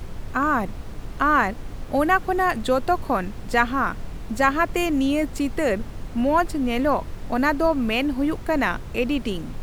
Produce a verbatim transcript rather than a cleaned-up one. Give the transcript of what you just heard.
ᱟᱨ ᱟᱨ ᱚᱱᱟ ᱠᱷᱚᱱᱟᱜ ᱡᱚᱛᱚ ᱠᱷᱚᱱ ᱡᱟᱦᱟᱸ ᱡᱟᱦᱟᱸᱛᱮ ᱱᱤᱭᱟᱹ ᱪᱤᱛᱟᱹᱨ ᱢᱚᱸᱡᱽ ᱧᱮᱞᱚᱜ ᱚᱱᱟ ᱫᱚ ᱢᱮᱱ ᱦᱩᱭᱩᱜ ᱠᱟᱱᱟ ᱮᱰᱤᱴᱤᱝ ᱾